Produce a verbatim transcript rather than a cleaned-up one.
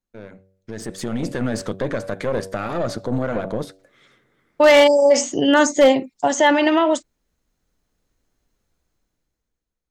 Recepcionista en una discoteca, ¿hasta qué hora estabas o cómo era la cosa? Pues no sé, o sea, a mí no me gusta